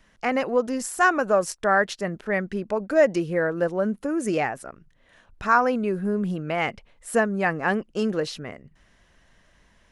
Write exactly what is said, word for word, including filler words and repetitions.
and it will do some of those starched and prim people good to hear a little enthusiasm. Polly knew whom he meant, some young Englishman.